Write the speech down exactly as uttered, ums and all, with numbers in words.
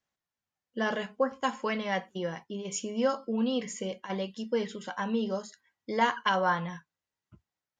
La respuesta fue negativa y decidió unirse al equipo de sus amigos La Habana.